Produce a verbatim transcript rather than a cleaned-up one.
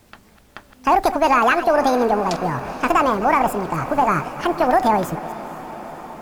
자, 이렇게 구배가 양쪽으로 되어 있는 경우가 있고요. 자, 그 다음에 뭐라 그랬습니까? 구배가 한쪽으로 되어 있습니다.